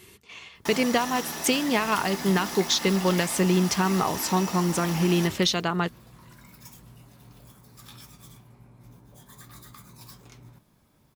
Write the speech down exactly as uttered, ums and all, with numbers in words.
Mit dem damals zehn Jahre alten Nachwuchsstimmbruder Celine Tam aus Hongkong sang Helene Fischer damals